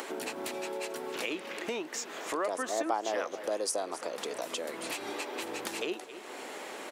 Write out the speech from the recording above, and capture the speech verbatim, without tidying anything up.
Eight pinks for a pursuit challenge. If I know the bird is there, I'm not going to do that joke. Eight